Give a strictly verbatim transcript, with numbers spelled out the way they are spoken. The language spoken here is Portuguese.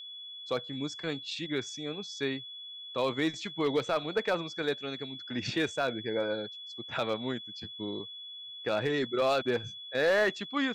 Só que música antiga, assim, eu não sei. Talvez, tipo, eu gostava muito daquelas músicas eletrônicas muito clichê, sabe? Que a galera, tipo, escutava muito, tipo... Aquela Hey Brothers. É, tipo isso.